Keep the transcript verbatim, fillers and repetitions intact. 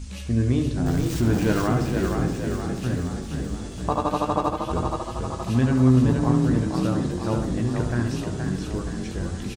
In the meantime, through the generosity of men and women offering themselves to help incapacitated work and charity.